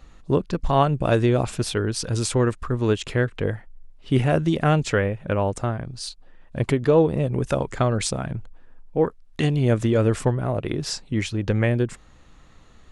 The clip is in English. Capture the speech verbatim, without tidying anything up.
Looked upon by the officers as a sort of privileged character, he had the entree at all times, and could go in without countersign, or any of the other formalities usually demanded.